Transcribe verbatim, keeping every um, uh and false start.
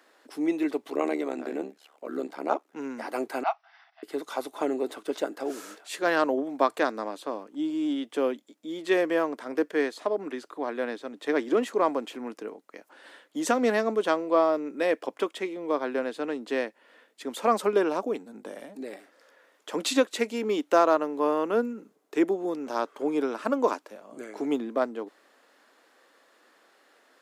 국민들을 더 불안하게 만드는 언론 탄압, 음. 야당 탄압 계속 가속화하는 건 적절치 않다고 봅니다. 시간이 한 오 분밖에 안 남아서 이 저 이재명 당대표의 사법 리스크 관련해서는 제가 이런 식으로 한번 질문을 드려볼게요. 이상민 행안부 장관의 법적 책임과 관련해서는 이제 지금 설왕설래를 하고 있는데 네. 정치적 책임이 있다라는 거는 대부분 다 동의를 하는 것 같아요. 네. 국민 일반적으로.